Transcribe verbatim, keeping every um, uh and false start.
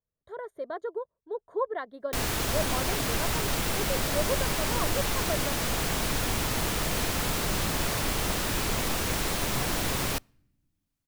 ଥର ସେବା ଯୋଗୁଁ ମୁଁ ଖୁବ୍ ରାଗିଗଲି ଓ ଅର୍ଡର ଦେବା ପାଇଁ ମୋତେ ବହୁତ ସମୟ ଅପେକ୍ଷା କରିବାକୁ